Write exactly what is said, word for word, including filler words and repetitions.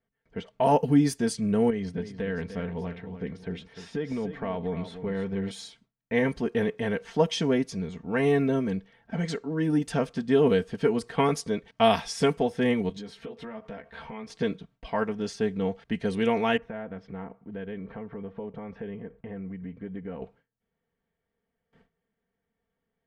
There's always this noise that's there inside of electrical things. There's signal problems where there's ampli and it, and it fluctuates and is random, and that makes it really tough to deal with. If it was constant, a simple thing will just filter out that constant part of the signal because we don't like that. That's not, that didn't come from the photons hitting it, and we'd be good to go.